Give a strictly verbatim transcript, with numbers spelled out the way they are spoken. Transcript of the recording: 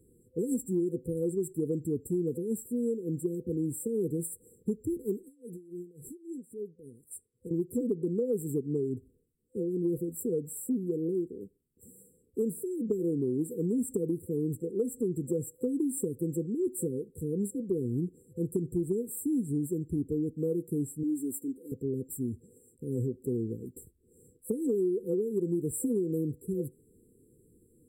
Last year, the prize was given to a team of Austrian and Japanese scientists who put an alligator in a helium-filled box and recorded the noises it made. I wonder if it said, "See you later." In far better news, a new study claims that listening to just thirty seconds of Mozart calms the brain and can prevent seizures in people with medication-resistant epilepsy. I hope they're right. Finally, I want you to meet a singer named Kev